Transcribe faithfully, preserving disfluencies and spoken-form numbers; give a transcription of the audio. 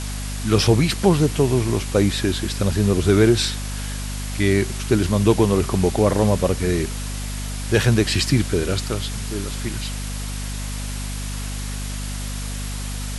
Los obispos de todos los países están haciendo los deberes que usted les mandó cuando les convocó a Roma para que dejen de existir pederastas entre las filas.